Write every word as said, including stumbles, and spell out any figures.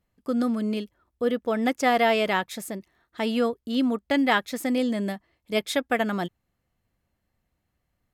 ക്കുന്നു മുന്നിൽ ഒരു പൊണ്ണച്ചാരായ രാക്ഷസൻ ഹയ്യോ ഈ മുട്ടൻ രാക്ഷസനിൽനിന്ന് രക്ഷപ്പെടണമ